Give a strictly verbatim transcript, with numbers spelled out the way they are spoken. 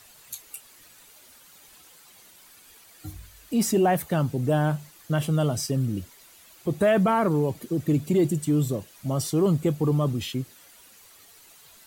isi Life Camp gaa National Assembly, pụta ebe a rụrụ okirikiri etiti ụzọ ma soro nke Pụrụ Mabushi